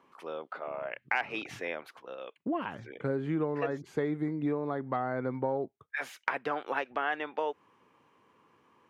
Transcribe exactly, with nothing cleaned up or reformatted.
Club card. I hate Sam's Club. Why? Because you don't like saving. You don't like buying in bulk. That's, I don't like buying in bulk.